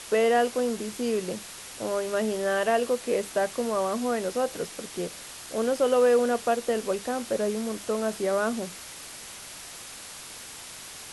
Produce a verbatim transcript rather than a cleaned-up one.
ver algo invisible o imaginar algo que está como abajo de nosotros, porque uno solo ve una parte del volcán, pero hay un montón hacia abajo.